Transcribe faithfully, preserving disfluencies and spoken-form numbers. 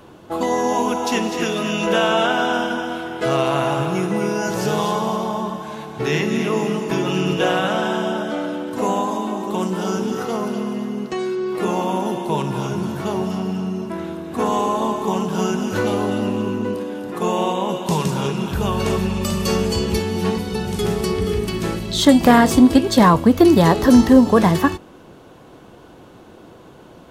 Khô trên tường đá thả như mưa gió, đến ôm tường đá có còn hơn không, có còn hơn không, có còn hơn không, có còn hơn không. Sơn Ca xin kính chào quý thính giả thân thương của Đài Phát